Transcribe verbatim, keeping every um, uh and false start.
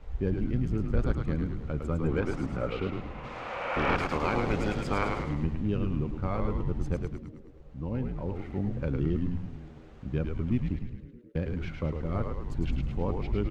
Wer die Insel besser kennt als seine Westentasche, der Restaurantbesitzer, die mit ihren lokalen Rezepten neuen Aufschwung erleben, der Politiker, der im Spagat zwischen Fortschritt